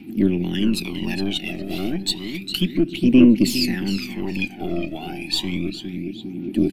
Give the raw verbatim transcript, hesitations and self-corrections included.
your lines of letters and words, keep repeating the sound for the O Y. So you, so you do a